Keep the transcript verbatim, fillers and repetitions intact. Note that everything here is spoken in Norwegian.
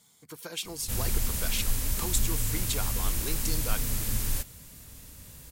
Professionals like a professional. Post your free job on LinkedIn dot com.